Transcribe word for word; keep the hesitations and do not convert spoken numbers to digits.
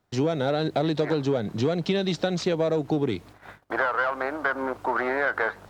Joan, ara, ara li toca al Joan. Joan, quina distància vareu cobrir? Mira, realment vam cobrir aquest